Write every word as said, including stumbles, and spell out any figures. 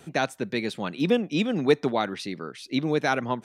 That's the biggest one. Even even with the wide receivers, even with Adam Humphries